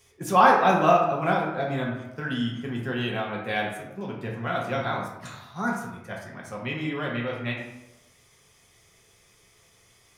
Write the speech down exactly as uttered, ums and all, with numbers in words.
So I I love when I I mean, I'm thirty, gonna be thirty-eight now, I'm a dad, it's a little bit different. When I was young, I was constantly testing myself. Maybe you're right, maybe I was